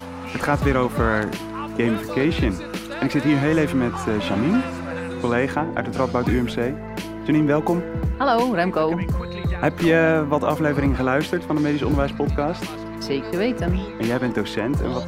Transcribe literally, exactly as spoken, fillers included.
Het gaat weer over gamification. En ik zit hier heel even met uh, Janine, collega uit het Radboud U M C. Janine, welkom. Hallo, Remco. Heb je wat afleveringen geluisterd van de Medisch Onderwijs podcast? Zeker weten. En jij bent docent. En wat,